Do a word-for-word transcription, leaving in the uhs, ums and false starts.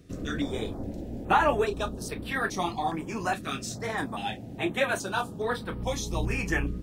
thirty-eight. That'll wake up the Securitron army you left on standby and give us enough force to push the Legion